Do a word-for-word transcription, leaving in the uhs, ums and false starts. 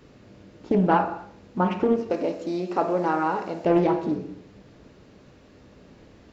Kimbap, Mushroom Spaghetti Carbonara and Teriyaki